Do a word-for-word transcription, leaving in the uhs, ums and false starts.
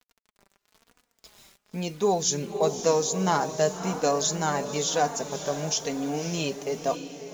Не должен от должна да ты должна обижаться потому что не умеет это